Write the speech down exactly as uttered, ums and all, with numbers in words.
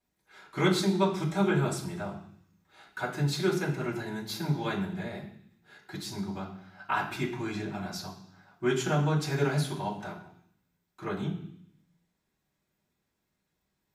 그런 친구가 부탁을 해왔습니다. 같은 치료센터를 다니는 친구가 있는데 그 친구가 앞이 보이질 않아서 외출 한번 제대로 할 수가 없다고. 그러니